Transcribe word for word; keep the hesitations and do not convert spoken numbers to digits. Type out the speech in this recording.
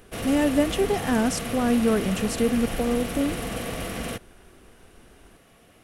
May I venture to ask why you're interested in the Poirot thing?